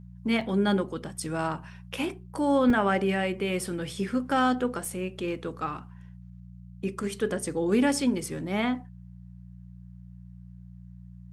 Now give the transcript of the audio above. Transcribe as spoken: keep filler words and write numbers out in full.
ね、女の子たちは結構な割合でその皮膚科とか整形とか行く人たちが多いらしいんですよね。